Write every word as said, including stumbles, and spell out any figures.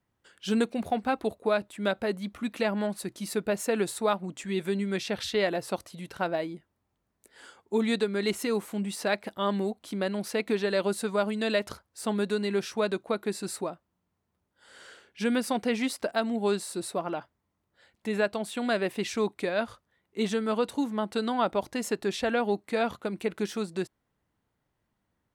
Je ne comprends pas pourquoi tu m'as pas dit plus clairement ce qui se passait le soir où tu es venu me chercher à la sortie du travail. Au lieu de me laisser au fond du sac un mot qui m'annonçait que j'allais recevoir une lettre sans me donner le choix de quoi que ce soit. Je me sentais juste amoureuse ce soir-là. Tes attentions m'avaient fait chaud au cœur, et je me retrouve maintenant à porter cette chaleur au cœur comme quelque chose de